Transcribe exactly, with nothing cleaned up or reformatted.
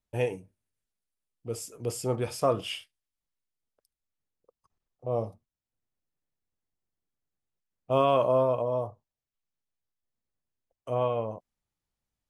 نهائي. بس بس ما بيحصلش. اه اه اه اه اه